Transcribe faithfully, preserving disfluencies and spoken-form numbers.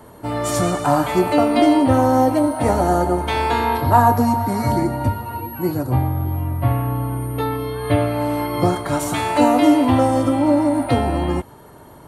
Sa aking panglinayang piano, lado'y pilit nilaro. Baka sakaling mayroong